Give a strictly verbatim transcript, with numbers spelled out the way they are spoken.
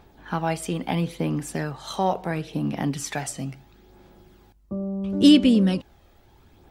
have I seen anything so heartbreaking and distressing. E B make